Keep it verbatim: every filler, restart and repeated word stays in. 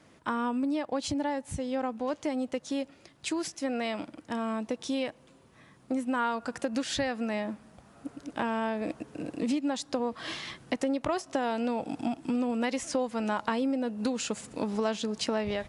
Мне очень нравятся ее работы, они такие чувственные, такие, не знаю, как-то душевные. Видно, что это не просто ну, ну, нарисовано, а именно душу вложил человек.